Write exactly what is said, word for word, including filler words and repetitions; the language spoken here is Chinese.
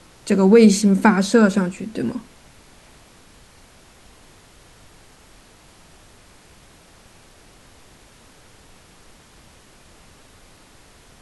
这个卫星发射上去，对吗？